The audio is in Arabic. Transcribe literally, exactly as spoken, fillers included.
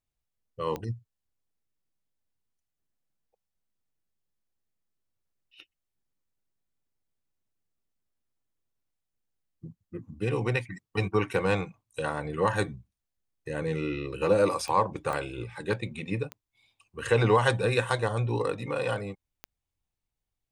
اه. بيني وبينك اليومين دول كمان يعني الواحد، يعني الغلاء الاسعار بتاع الحاجات الجديده بيخلي الواحد اي حاجه عنده قديمه يعني